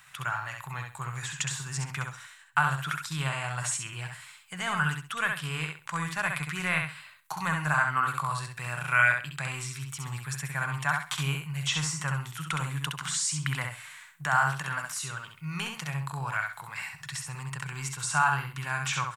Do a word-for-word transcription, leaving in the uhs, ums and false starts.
culturale, come quello che è successo ad esempio alla Turchia e alla Siria, ed è una lettura che può aiutare a capire come andranno le cose per i paesi vittime di queste calamità, che necessitano di tutto l'aiuto possibile da altre nazioni. Mentre ancora, come tristemente previsto, sale il bilancio